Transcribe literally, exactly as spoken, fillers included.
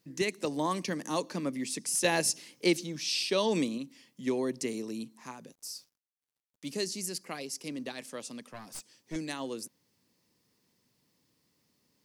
predict the long-term outcome of your success if you show me your daily habits. Because Jesus Christ came and died for us on the cross, who now lives